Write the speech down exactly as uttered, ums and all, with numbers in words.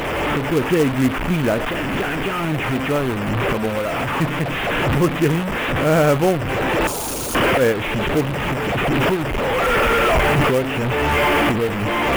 je boitais avec mes prix là, tiens, tiens, tiens, je fais, tu vois, enfin bon voilà. Donc euh, bon, ouais, je suis trop vite, il faut, tu vois, tiens, tu vois,